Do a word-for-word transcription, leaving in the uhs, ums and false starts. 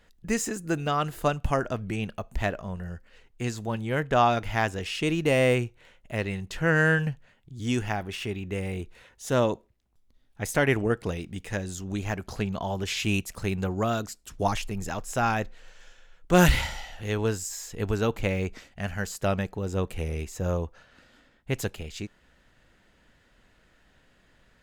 This is the non-fun part of being a pet owner, is when your dog has a shitty day and in turn you have a shitty day. So I started work late because we had to clean all the sheets, clean the rugs, wash things outside. But it was it was okay, and her stomach was okay. So it's okay. She